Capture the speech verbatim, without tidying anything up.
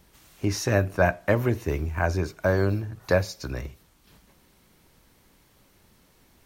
He said that everything has its own destiny.